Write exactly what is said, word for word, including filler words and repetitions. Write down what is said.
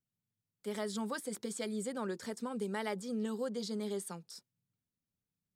Thérèse Jonveau s'est spécialisée dans le traitement des maladies neurodégénérescentes.